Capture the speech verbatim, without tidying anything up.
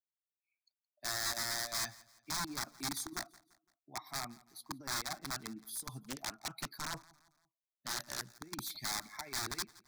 in yar isuga waxaan isku dayayaa inaan idin tuso haddii aan arki karo page-ka maxaa yeelay